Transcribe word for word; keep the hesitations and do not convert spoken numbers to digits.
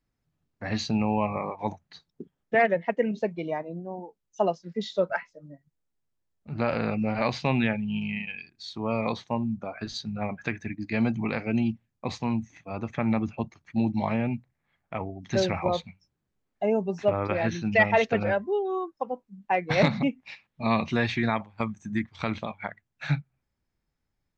بحس ان هو غلط. فعلا حتى المسجل يعني انه خلص مفيش صوت احسن يعني. لا انا اصلا يعني السواقه اصلا بحس انها محتاجه تركيز جامد، والاغاني اصلا في هدفها انها بتحطك في مود معين او بتسرح اصلا. بالضبط. ايوه بالضبط، يعني فبحس بتلاقي انها مش حالك فجأة تمام. بوم خبطت بحاجة يعني. اه تلاقي شيرين عبد الوهاب بتديك مخالفه او حاجه.